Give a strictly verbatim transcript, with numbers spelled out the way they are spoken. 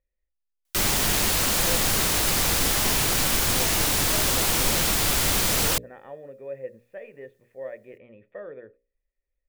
And I, I want to go ahead and say this before I get any further.